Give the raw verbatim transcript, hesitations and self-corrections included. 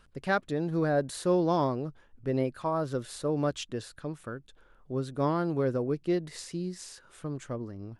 The captain, who had so long been a cause of so much discomfort, was gone where the wicked cease from troubling.